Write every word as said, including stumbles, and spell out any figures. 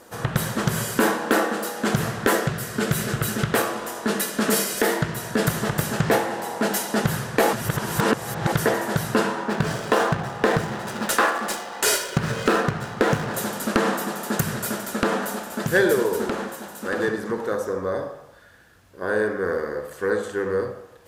Hello, my name is Mokhtar Samba. I am a French drummer